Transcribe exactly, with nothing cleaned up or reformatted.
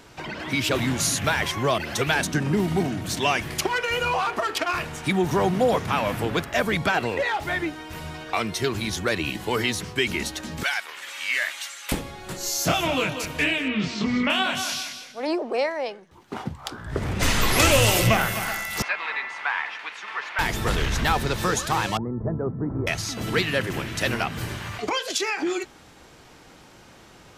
He shall use Smash Run to master new moves like... Tornado Uppercut! He will grow more powerful with every battle. Yeah, baby! Until he's ready for his biggest battle yet. Settle it in Smash! What are you wearing? Little Mac! Settle it in Smash with Super Smash Brothers, now for the first time on Nintendo three D S. Rated everyone, ten and up. Who's the champ?